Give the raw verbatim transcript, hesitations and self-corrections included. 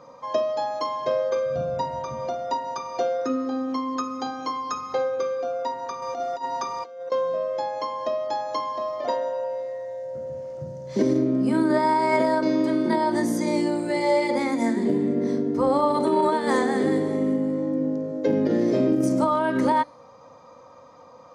You light up another cigarette and I pour the wine. It's four o'clock.